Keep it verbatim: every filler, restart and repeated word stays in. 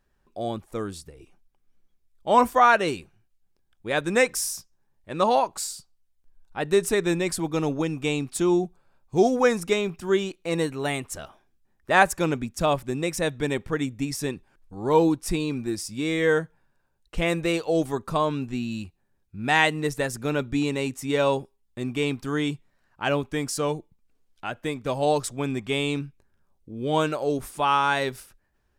on Thursday. On Friday, we have the Knicks and the Hawks. I did say the Knicks were going to win game two. Who wins game three in Atlanta? That's going to be tough. The Knicks have been a pretty decent road team this year. Can they overcome the madness that's going to be in A T L in game three? I don't think so. I think the Hawks win the game one oh five